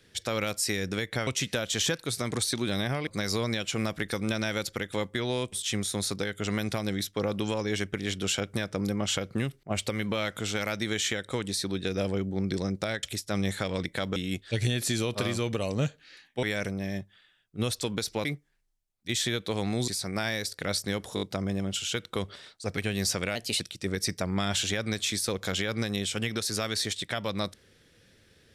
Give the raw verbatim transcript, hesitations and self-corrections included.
reštaurácie, dve kávy, počítače, všetko sa tam proste ľudia nehali. Zóny, a čo napríklad mňa najviac prekvapilo, s čím som sa tak akože mentálne vysporadoval, je, že prídeš do šatne a tam nemáš šatňu. Máš tam iba akože rady vešiakov, kde si ľudia dávajú bundy len tak, keď si tam nechávali kabely. Tak hneď si zo tri zobral, ne? Poviarne, množstvo bezplatných. Išli do toho múzea sa najesť, krásny obchod, tam je neviem čo všetko, za päť hodín sa vráti, všetky tie veci tam máš, žiadne číselka, žiadne niečo, niekto si zavesí ešte kabát na